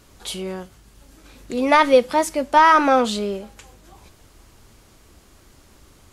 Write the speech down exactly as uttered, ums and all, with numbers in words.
Il n'avait presque pas à manger.